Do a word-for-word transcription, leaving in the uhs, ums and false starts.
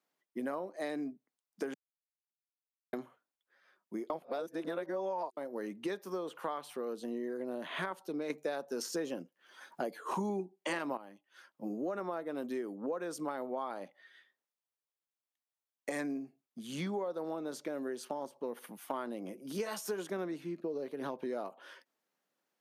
you know, and there's we don't by the get a go point where you get to those crossroads and you're gonna have to make that decision. Like, who am I? What am I gonna do? What is my why? And you are the one that's going to be responsible for finding it. Yes, there's going to be people that can help you out.